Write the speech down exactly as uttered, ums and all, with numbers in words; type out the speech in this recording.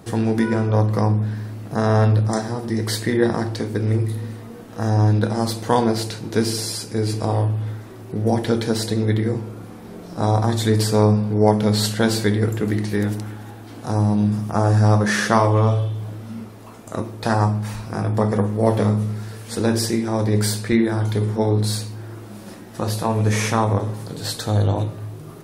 from mobigan dot com, and I have the Xperia Active with me, and as promised, this is our water testing video. Uh, actually it's a water stress video, to be clear. Um, I have a shower, a tap and a bucket of water, so let's see how the Xperia Active holds. First on with the shower, I'll just turn it on.